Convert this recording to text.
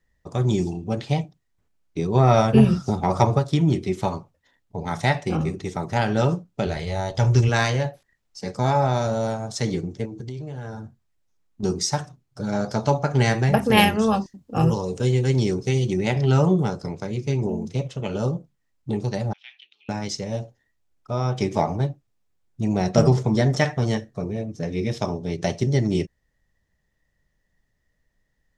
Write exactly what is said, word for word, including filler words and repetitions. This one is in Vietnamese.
có nhiều bên khác, kiểu ờ, nó Ừ. họ không có chiếm nhiều thị phần. Còn Hòa Phát thì kiểu Ờ. thị phần khá là lớn, và lại ờ, trong tương lai á sẽ có ờ, xây dựng thêm cái tuyến ờ, đường sắt ờ, cao tốc Bắc Nam ấy, Bắc với lại Nam đúng không? đúng Ờ. rồi, với với nhiều cái dự án lớn mà cần phải cái nguồn thép rất là lớn, nên có thể Hòa Phát trong tương lai sẽ có triển vọng ấy. Nhưng mà tôi cũng Ừ. không dám chắc đâu nha, còn cái, tại vì cái phần về tài chính doanh nghiệp